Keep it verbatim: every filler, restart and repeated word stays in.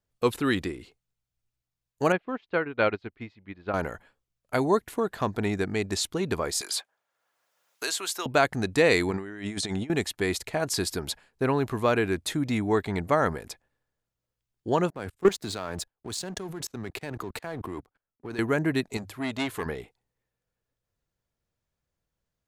of three D. When I first started out as a P C B designer, I worked for a company that made display devices. This was still back in the day when we were using Unix-based C A D systems that only provided a two D working environment. One of my first designs was sent over to the Mechanical C A D group, where they rendered it in three D for me.